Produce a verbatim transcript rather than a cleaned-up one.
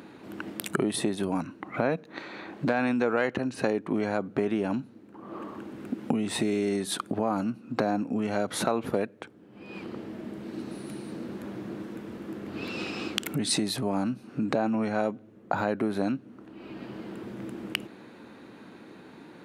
which is one, right? Then in the right hand side we have barium, which is one. Then we have sulfate, which is one. Then we have hydrogen,